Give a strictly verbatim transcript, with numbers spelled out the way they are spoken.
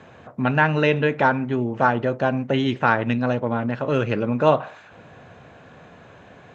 มานั่งเล่นด้วยกันอยู่ฝ่ายเดียวกันตีอีกฝ่ายหนึ่งอะไรประมาณเนี้ยครับเออเห็นแล้วมันก็